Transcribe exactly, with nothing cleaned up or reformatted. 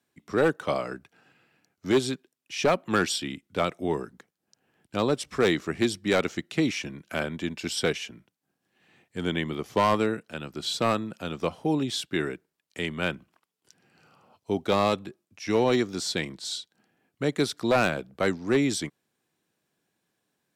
prayer card, visit shop mercy dot org. Now let's pray for his beatification and intercession. In the name of the Father, and of the Son, and of the Holy Spirit. Amen. O God, joy of the saints, make us glad by raising